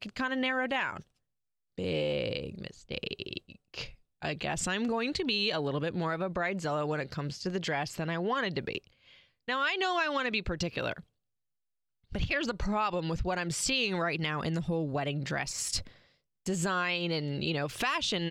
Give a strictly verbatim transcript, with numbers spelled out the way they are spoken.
could kind of narrow down. Big mistake. I guess I'm going to be a little bit more of a bridezilla when it comes to the dress than I wanted to be. Now, I know I want to be particular, but here's the problem with what I'm seeing right now in the whole wedding dress design and, you know, fashion